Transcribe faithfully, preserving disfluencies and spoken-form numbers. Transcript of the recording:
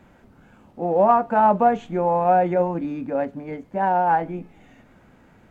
o ką bašliojau Rygos miestely.